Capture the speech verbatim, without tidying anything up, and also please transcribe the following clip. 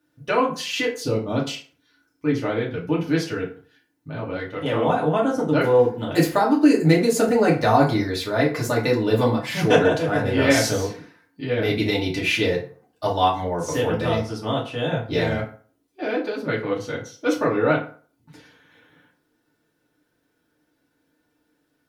Dogs shit so much. Please write into Bunt Vista at mailbag dot com. Yeah, why, why doesn't the no. world know? It's probably, maybe it's something like dog years, right? Because like they live a much shorter time than yes. us, so yeah. maybe they need to shit a lot more before Seven they... Seven times as much, yeah. yeah. Yeah, yeah, it does make a lot of sense. That's probably right.